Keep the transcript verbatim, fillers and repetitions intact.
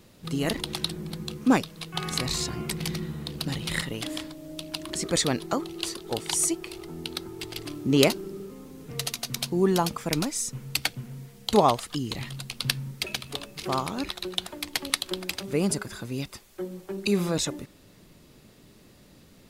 Deur my, sergeant Marie Greef. Is die persoon oud of siek? Nee. Hoe lank vermis? twaalf ure. Waar? Wens ek het geweet. Iewers op die